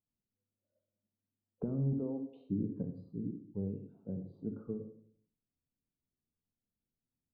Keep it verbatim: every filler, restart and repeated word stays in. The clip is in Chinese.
刚沟皮粉虱为粉虱科